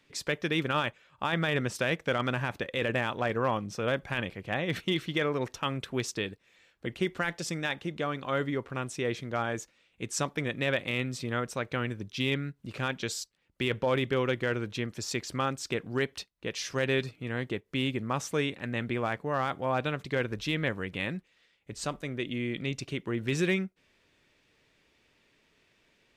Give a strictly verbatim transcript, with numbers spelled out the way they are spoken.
expected. Even I, I made a mistake that I'm going to have to edit out later on, so don't panic, okay? If, if you get a little tongue twisted. But keep practicing that. Keep going over your pronunciation, guys. It's something that never ends. You know, it's like going to the gym. You can't just be a bodybuilder, go to the gym for six months, get ripped, get shredded, you know, get big and muscly, and then be like, all right, well, I don't have to go to the gym ever again. It's something that you need to keep revisiting.